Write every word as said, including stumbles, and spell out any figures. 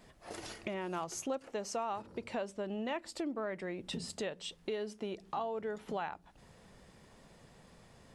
And I'll slip this off because the next embroidery to stitch is the outer flap.